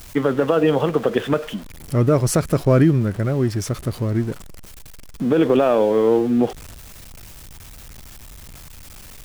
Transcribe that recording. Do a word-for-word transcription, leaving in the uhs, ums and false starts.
کې بس د بعد یو خلکو په قسمت کې او دا خو سخت خواري هم نه کنه وایي چې سخت خواري ده بالکل او